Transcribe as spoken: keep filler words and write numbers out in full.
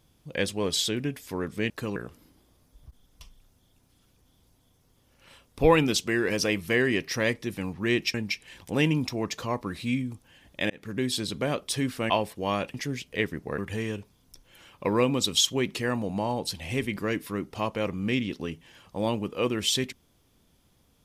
as well as suited for adventure color. Pouring this beer has a very attractive and rich orange, leaning towards copper hue, and it produces about two faint off-white enters everywhere. Head. Aromas of sweet caramel malts and heavy grapefruit pop out immediately, along with other citrus.